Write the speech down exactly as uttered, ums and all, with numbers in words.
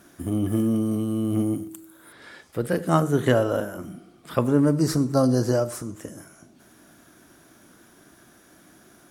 पता है कहाँ से ख्याल आया? खबरें मैं भी सुनता हूँ जैसे आप सुनते हैं।